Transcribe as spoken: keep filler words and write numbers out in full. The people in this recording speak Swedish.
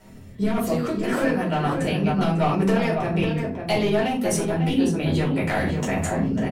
Jag fick sjuttiosju eller någonting någon gång. Men då la jag upp en bild. Eller jag la inte ens upp en bild med Jocke Garth.